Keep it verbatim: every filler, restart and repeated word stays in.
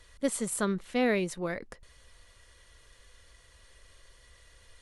This is some fairy's work.